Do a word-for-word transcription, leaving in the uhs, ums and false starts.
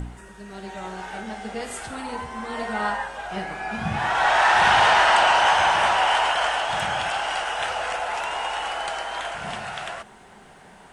the Mardi Gras and have the best twentieth Mardi Gras ever.